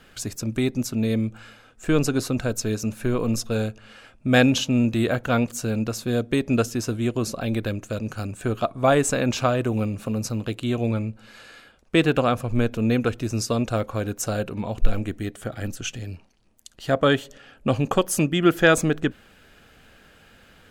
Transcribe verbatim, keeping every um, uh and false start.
sich zum Beten zu nehmen für unser Gesundheitswesen, für unsere Menschen, die erkrankt sind, dass wir beten, dass dieser Virus eingedämmt werden kann, für weise Entscheidungen von unseren Regierungen. Betet doch einfach mit und nehmt euch diesen Sonntag heute Zeit, um auch da im Gebet für einzustehen. Ich habe euch noch einen kurzen Bibelvers mitgebracht.